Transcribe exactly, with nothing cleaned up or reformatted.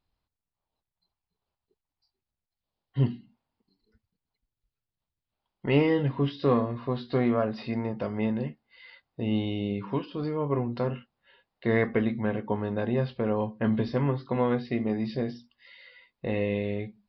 Bien, justo, justo iba al cine también, ¿eh? Y justo te iba a preguntar qué peli me recomendarías, pero empecemos. ¿Cómo ves si me dices eh,